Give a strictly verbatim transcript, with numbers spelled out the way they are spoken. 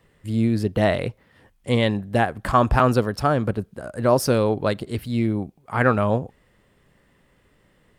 views a day, and that compounds over time. But it, it also, like, if you, I don't know,